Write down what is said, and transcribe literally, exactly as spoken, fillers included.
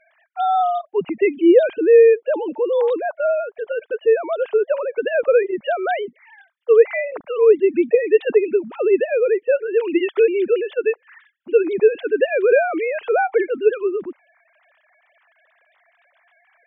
অতীতে গিয়ে আসলে তেমন কোনো নেতা নেতার কাছে আমার আসলে তেমন একটা দেখা করার ইচ্ছা নাই। তবে তোর ওই যে বিজ্ঞানীদের সাথে কিন্তু ভালোই দেখা করার ইচ্ছা আছে, যেমন বিশেষ করে নিউটনের সাথে। নিউটনের সাথে দেখা করে আমি আসলে আপেলটা ধরে বুঝবো।